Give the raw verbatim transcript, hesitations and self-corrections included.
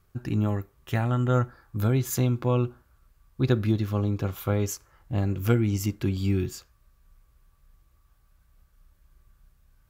in your calendar, very simple, with a beautiful interface and very easy to use.